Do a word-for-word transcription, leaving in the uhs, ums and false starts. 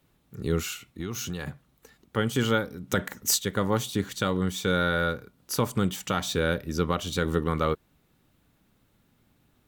Już, już nie. Powiem ci, że tak z ciekawości chciałbym się cofnąć w czasie i zobaczyć, jak wyglądały